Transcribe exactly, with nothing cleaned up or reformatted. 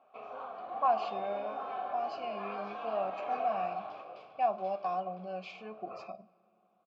化石发现于一个充满亚伯达龙的尸骨层。